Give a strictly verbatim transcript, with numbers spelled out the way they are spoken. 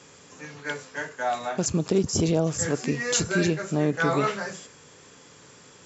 посмотреть сериал сваты четыре на ютубе